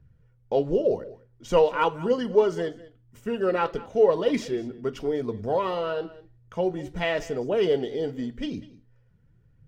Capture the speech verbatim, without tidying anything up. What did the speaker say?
award. So I really wasn't figuring out the correlation between LeBron, Kobe's passing away, and the M V P.